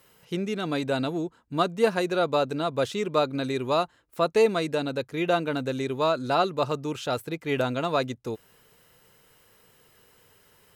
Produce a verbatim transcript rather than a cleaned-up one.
ಹಿಂದಿನ ಮೈದಾನವು ಮಧ್ಯ ಹೈದರಾಬಾದ್ನ ಬಶೀರ್ಬಾಗ್ನಲ್ಲಿರುವ ಫತೇ ಮೈದಾನದ ಕ್ರೀಡಾಂಗಣದಲ್ಲಿರುವ ಲಾಲ್ ಬಹಾದ್ದೂರ್ ಶಾಸ್ತ್ರಿ ಕ್ರೀಡಾಂಗಣವಾಗಿತ್ತು.